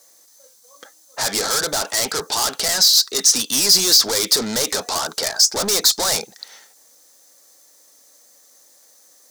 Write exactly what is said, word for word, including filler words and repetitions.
Have you heard about Anchor Podcasts? It's the easiest way to make a podcast. Let me explain.